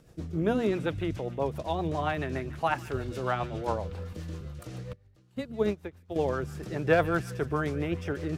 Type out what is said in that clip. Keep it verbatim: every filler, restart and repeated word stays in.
millions of people, both online and in classrooms around the world. KidWinks Explores endeavors to bring nature into